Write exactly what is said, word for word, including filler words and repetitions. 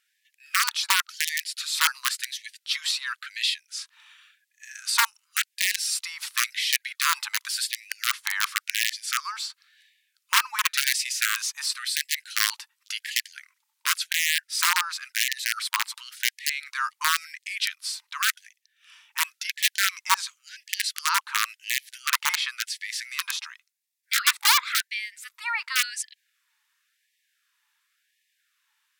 Such that pertains to certain listings with juicier commissions. So, what does Steve think should be done to make the system more fair for buyers and sellers? One way to do this, he says, is through something called decoupling. That's where sellers and buyers are responsible for paying their own agents directly. And decoupling is one possible outcome of the litigation that's facing the industry. And if that happens, the theory goes...